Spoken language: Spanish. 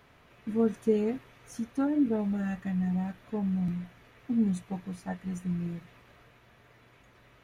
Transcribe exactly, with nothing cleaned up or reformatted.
Voltaire citó en broma a Canadá como "unos pocos acres de nieve".